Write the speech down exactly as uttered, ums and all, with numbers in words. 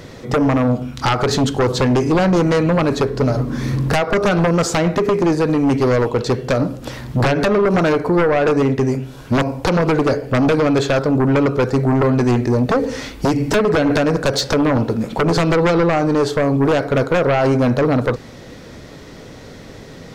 మనం ఆకర్షించుకోవచ్చండి, ఇలాంటి ఎన్నెన్నో మనకు చెప్తున్నారు. కాకపోతే అందులో ఉన్న సైంటిఫిక్ రీజన్ నేను మీకు ఇవాళ ఒకటి చెప్తాను. గంటలలో మనం ఎక్కువగా వాడేది ఏంటిది? మొట్టమొదటిగా వందకి వంద శాతం గుళ్ళలో ప్రతి గుళ్ళో ఉండేది ఏంటిదంటే ఇత్తడి గంట అనేది ఖచ్చితంగా ఉంటుంది. కొన్ని సందర్భాలలో ఆంజనేయ స్వామి గుడి అక్కడక్కడ రాగి గంటలు కనపడుతుంది.